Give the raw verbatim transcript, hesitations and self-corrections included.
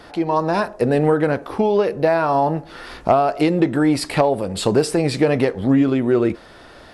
on that, and then we're going to cool it down uh, in degrees Kelvin. So this thing's going to get really, really